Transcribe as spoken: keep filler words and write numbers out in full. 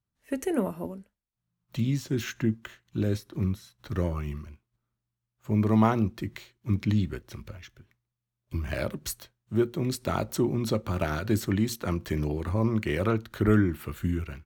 Für Tenorhorn. Dieses Stück lässt uns träumen. Von Romantik und Liebe zum Beispiel. Im Herbst wird uns dazu unser Paradesolist am Tenorhorn Gerald Kröll verführen.